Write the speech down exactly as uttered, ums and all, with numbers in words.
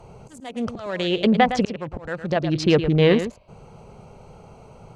This is Megan Cloherty, investigative reporter for W T O P News.